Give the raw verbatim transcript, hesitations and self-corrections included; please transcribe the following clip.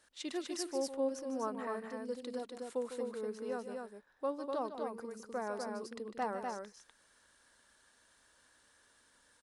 She took his forepaws in one hand and lifted up the forefinger of the other, while the dog wrinkled his brows and looked embarrassed.